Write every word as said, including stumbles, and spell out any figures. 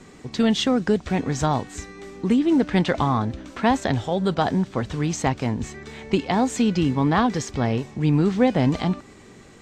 to ensure good print results. Leaving the printer on, press and hold the button for three seconds. The L C D will now display Remove Ribbon and